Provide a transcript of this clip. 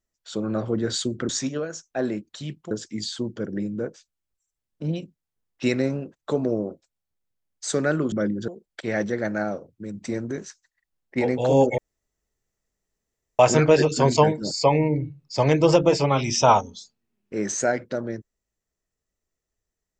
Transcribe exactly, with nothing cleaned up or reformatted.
Son unas joyas súper exclusivas al equipo y súper lindas. Y tienen como, son a luz valiosa que haya ganado, ¿me entiendes? O, Tienen como o- o hacen una perso- son, son, personalización. son, son entonces personalizados. Exactamente.